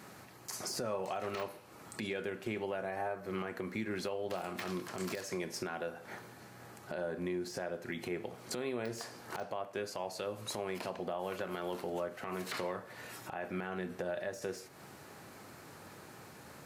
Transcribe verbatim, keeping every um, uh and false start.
So I don't know if the other cable that I have in my computer is old. I'm, I'm, I'm guessing it's not a, a new SATA three cable. So anyways, I bought this also. It's only a couple dollars at my local electronics store. I've mounted the S S